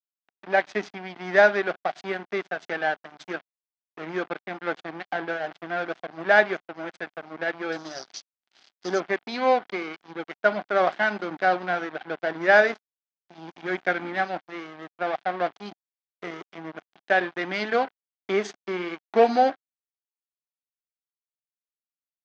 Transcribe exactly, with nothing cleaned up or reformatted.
la accesibilidad de los pacientes hacia la atención, debido, por ejemplo, al llenado de los formularios, como es el formulario M A. El objetivo que, y lo que estamos trabajando en cada una de las localidades, y, y hoy terminamos de, de trabajarlo aquí eh, en el hospital de Melo, es eh, cómo